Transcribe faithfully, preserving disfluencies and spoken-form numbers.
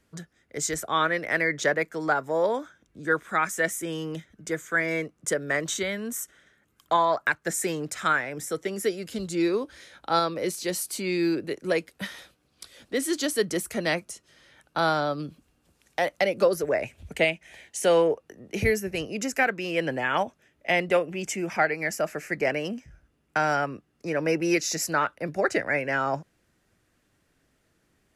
It's just on an energetic level. You're processing different dimensions all at the same time. So things that you can do um, is just to, like, this is just a disconnect. Um, and, and it goes away. Okay. So here's the thing. You just got to be in the now and don't be too hard on yourself for forgetting. Um, you know, maybe it's just not important right now.